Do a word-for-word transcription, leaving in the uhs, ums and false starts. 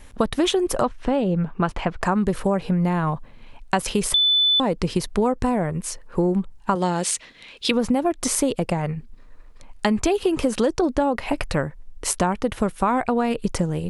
What visions of fame must have come before him now, as he said goodbye to his poor parents, whom, alas, he was never to see again, and taking his little dog Hector, started for far-away Italy.